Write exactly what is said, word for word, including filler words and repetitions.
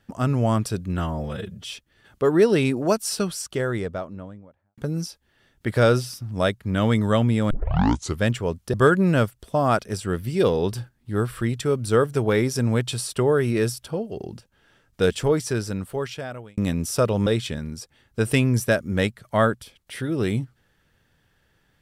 unwanted knowledge. But really, what's so scary about knowing what happens? Because, like knowing Romeo and Juliet's eventual death, the burden of plot is revealed, you're free to observe the ways in which a story is told. The choices and foreshadowing and subtle motions, the things that make art truly.